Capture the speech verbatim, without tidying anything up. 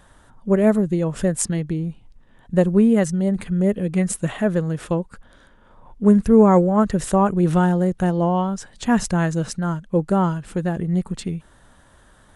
whatever the offense may be, that we as men commit against the heavenly folk, when through our want of thought we violate thy laws, chastise us not, O God, for that iniquity.